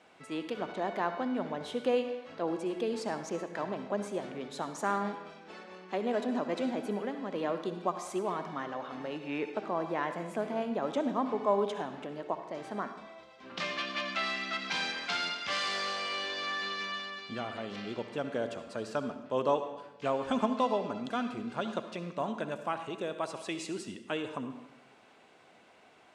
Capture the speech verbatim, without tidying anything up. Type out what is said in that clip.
指擊落咗一架軍用運輸機，導致機上四十九名軍事人員喪生。喺呢個鐘頭嘅專題節目呢，我哋有建國史話同埋流行美語。不過廿陣收聽由張明康報告詳盡嘅國際新聞。以下係美國之音嘅詳細新聞報導。由香港多個民間團體以及政黨近日發起嘅八十四小時毅行